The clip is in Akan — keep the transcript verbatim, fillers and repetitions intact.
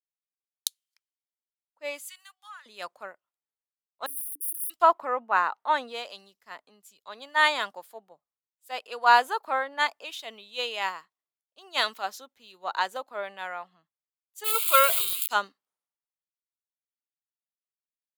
Kwesi ne ball yɛ kor. Nipa kor bɔ a ɔnyɛ enyika nti ɔnye n'ayankofo bɔ. Sɛ ewɔ adze kor na ehwɛ no yie a, inya mfaso pii wɔ adze kor nara ho. Tsim kor mpam.